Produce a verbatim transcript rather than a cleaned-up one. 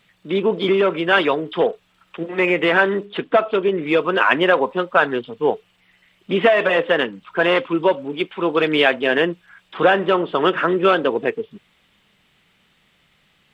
미국 인력이나 영토, 동맹에 대한 즉각적인 위협은 아니라고 평가하면서도 미사일 발사는 북한의 불법 무기 프로그램이 야기하는 불안정성을 강조한다고 밝혔습니다.